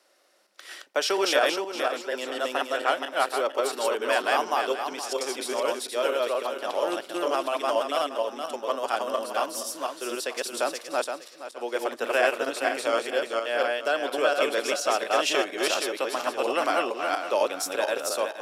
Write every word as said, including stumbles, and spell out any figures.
Personligen slänger mina tankar här tror jag på ett scenario mellan det optimistiska huvudscenariot gör att jag kan ha de här marginalerna av tompan och här någonstans så runt sex procent. Jag vågar fan inte rädda mig så mycket högre. Däremot tror jag att tillväxt kan tjugo så att man kan hålla de här dagens trend.